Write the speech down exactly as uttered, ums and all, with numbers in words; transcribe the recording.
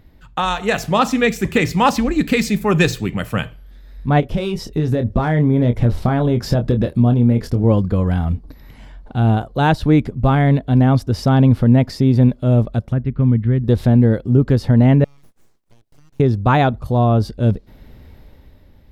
Uh, yes, Mossy makes the case. Mossy, what are you casing for this week, my friend? My case is that Bayern Munich have finally accepted that money makes the world go round. Uh, last week, Bayern announced the signing for next season of Atletico Madrid defender Lucas Hernandez. His buyout clause of